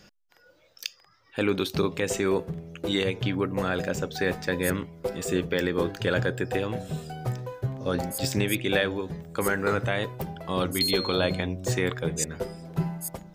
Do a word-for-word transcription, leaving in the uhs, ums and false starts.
Hello दोस्तों, कैसे हो। ये है कीबोर्ड मोबाइल का सबसे अच्छा गेम। इसे पहले बहुत खेला करते थे हम, और जिसने भी खेला है वो कमेंट में बताए और वीडियो को लाइक एंड शेयर कर देना।